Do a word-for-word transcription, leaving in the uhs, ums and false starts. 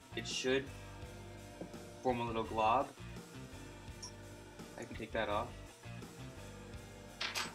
it should form a little glob. I can take that off.